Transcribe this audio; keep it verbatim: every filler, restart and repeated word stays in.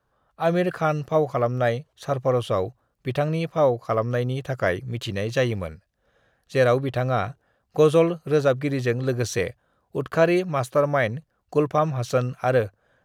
आमिर खान फाव खालामनाय सरफरोशआव बिथांनि फाव खालामनायनि थाखाय मिथिनाय जायोमोन, जेराव बिथाङा गजल रोजाबगिरिजों लोगोसे उदखारि मास्टारमाइन्ड गुलफाम हासान आरो